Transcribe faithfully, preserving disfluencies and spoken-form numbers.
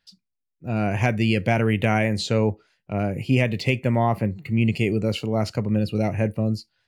uh, had the battery die, and so uh, he had to take them off and communicate with us for the last couple of minutes without headphones.